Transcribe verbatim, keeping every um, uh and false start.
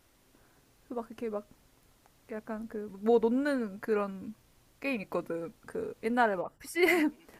막 이렇게 막 약간 그 뭐 놓는 그런 게임 있거든. 그 옛날에 막 피씨